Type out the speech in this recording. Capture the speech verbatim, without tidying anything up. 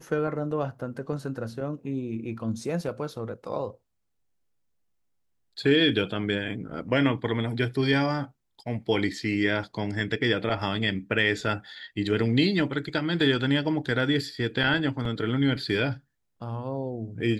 fui agarrando bastante concentración y, y conciencia, pues, sobre todo. Sí, yo también. Eh, Bueno, por lo menos yo estudiaba con policías, con gente que ya trabajaba en empresas, y yo era un niño prácticamente, yo tenía como que era diecisiete años cuando entré en la universidad. Oh, Y